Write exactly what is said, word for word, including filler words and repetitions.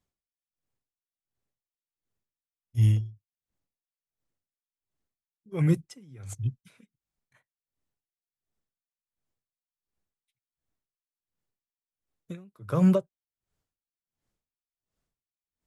ええ。うわ、めっちゃいいやん、それ。え、なんか頑張っ